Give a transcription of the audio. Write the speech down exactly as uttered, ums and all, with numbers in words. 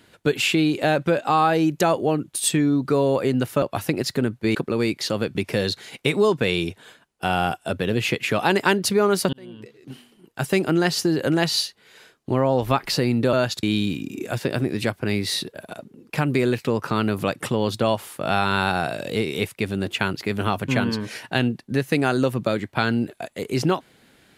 But she, uh, but I don't want to go in the first. I think it's going to be a couple of weeks of it because it will be uh, a bit of a shit show. And and to be honest, I think mm. I think unless the, unless we're all vaccinated first, I think I think the Japanese uh, can be a little kind of like closed off uh, if given the chance, given half a chance. Mm. And the thing I love about Japan is not